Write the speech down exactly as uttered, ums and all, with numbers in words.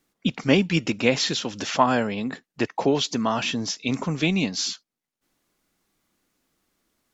It may be the gases of the firing that caused the Martians inconvenience.